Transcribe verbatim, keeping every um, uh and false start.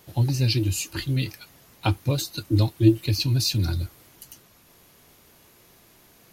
ont envisagé de supprimer à postes dans l'Éducation nationale.